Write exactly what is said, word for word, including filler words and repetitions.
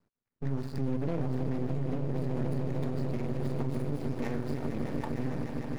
Los libreros